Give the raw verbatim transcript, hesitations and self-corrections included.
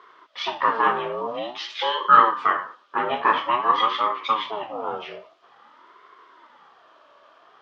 Przykazanie mówić czci ojca, a nie każdego, że się wcześniej urodził.